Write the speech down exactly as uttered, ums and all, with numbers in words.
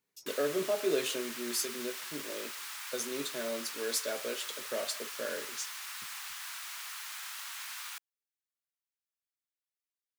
The urban population grew significantly as new towns were established across the prairies.